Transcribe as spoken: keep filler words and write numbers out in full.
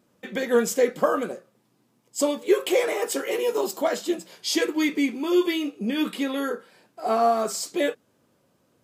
bigger and stay permanent. So if you can't answer any of those questions, should we be moving nuclear uh, spent